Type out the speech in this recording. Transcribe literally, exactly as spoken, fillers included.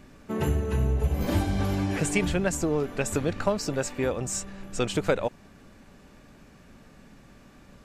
Christine, schön, dass du, dass du mitkommst und dass wir uns so ein Stück weit auch